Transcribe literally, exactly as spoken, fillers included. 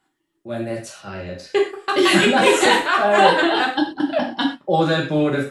When they're tired. Or they're bored of